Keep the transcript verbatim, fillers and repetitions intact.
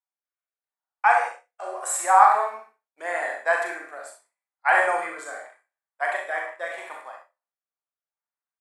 I uh, Siakam, man, that dude impressed me. I didn't know he was that good. That, that, that can't complain.